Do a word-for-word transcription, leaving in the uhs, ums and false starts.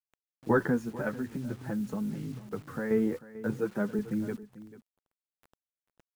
Work as if everything depends on me, but pray as if everything depends.